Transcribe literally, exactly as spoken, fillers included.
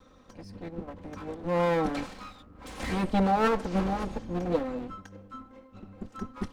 Skin material वो ये की नोट नोट मिल गया भाई।